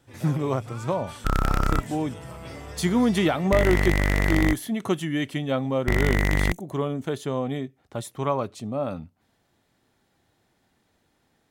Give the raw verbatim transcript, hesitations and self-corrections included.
것 같아서 뭐 지금은 이제 양말을 이렇게 그 스니커즈 위에 긴 양말을 신고 그러는 패션이 다시 돌아왔지만